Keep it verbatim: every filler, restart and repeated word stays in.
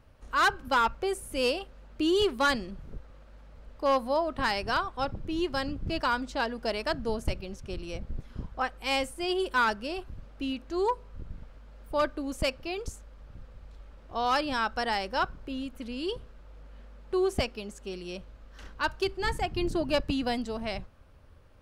अब वापस से पी वन को वो उठाएगा और पी वन के काम चालू करेगा दो सेकंड्स के लिए, और ऐसे ही आगे P to for two seconds, और यहाँ पर आएगा पी थ्री टू सेकंड्स के लिए। अब कितना सेकंड्स हो गया पी वन जो है,